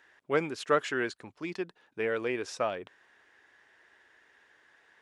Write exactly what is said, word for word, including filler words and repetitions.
When the structure is completed, they are laid aside.